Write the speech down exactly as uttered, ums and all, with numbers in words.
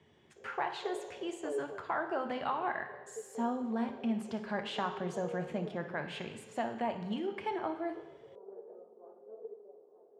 Precious pieces of cargo they are. So let Instacart shoppers overthink your groceries so that you can over...